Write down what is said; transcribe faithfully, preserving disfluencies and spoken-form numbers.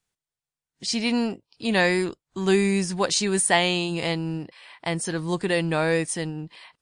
she didn't, you know, lose what she was saying and, and sort of look at her notes and